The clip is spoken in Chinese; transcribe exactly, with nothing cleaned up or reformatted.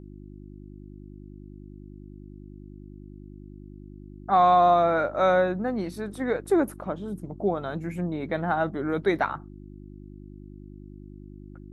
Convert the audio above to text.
呃呃，那你是这个这个考试是怎么过呢？就是你跟他比如说对答。